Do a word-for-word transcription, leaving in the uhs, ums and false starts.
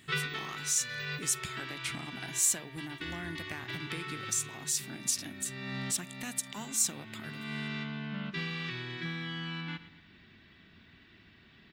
loss is part of trauma. So when I've learned about ambiguous loss, for instance, it's like that's also a part of it.